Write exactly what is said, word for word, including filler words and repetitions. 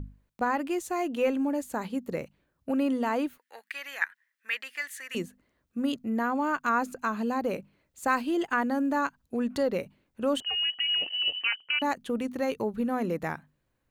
ᱵᱟᱨᱜᱮᱥᱟᱭ ᱜᱮᱞ ᱢᱚᱲᱮ ᱥᱟᱹᱦᱤᱛ ᱨᱮ, ᱩᱱᱤ ᱞᱟᱭᱤᱯᱷ ᱳᱠᱮ ᱨᱮᱭᱟᱜ ᱢᱮᱰᱤᱠᱮᱞ ᱥᱤᱨᱤᱡᱽ ᱢᱤᱫ ᱱᱟᱣᱟ ᱟᱸᱥ ᱟᱦᱞᱟ ᱨᱮ ᱥᱟᱦᱤᱞ ᱟᱱᱚᱱᱫᱚ ᱟᱜ ᱩᱞᱴᱟᱹ ᱨᱮ ᱨᱳᱥᱱᱟ ᱱᱟᱭᱟᱨ ᱟᱜ ᱪᱩᱨᱤᱛ ᱨᱮᱭ ᱚᱵᱷᱤᱱᱚᱭ ᱞᱮᱫᱟ ᱾